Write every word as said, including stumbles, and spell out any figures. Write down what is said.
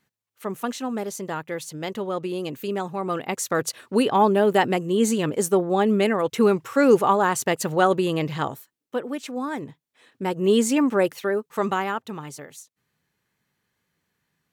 From functional medicine doctors to mental well-being and female hormone experts, we all know that magnesium is the one mineral to improve all aspects of well-being and health. But which one? Magnesium Breakthrough from Bioptimizers.